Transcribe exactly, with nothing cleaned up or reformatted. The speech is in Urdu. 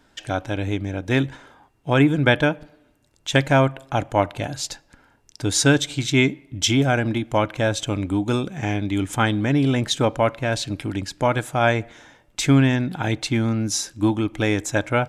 گاتا رہے میرا دل. اور even better, check out are pod cost. تو سرچ کیجیے جی are M D pod cost on Google and you will find many links to are pod cost including Spotify, tune in, I tunes, Google Play et cetera.